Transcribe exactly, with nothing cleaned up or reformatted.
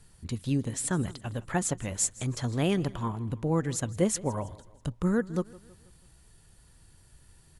To view the summit of the precipice and to land upon the borders of this world, the bird looked